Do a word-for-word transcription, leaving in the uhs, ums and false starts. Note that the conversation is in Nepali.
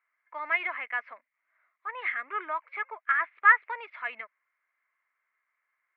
कमाइरहेका छौँ अनि हाम्रो लक्ष्यको आसपास पनि छैनौँ।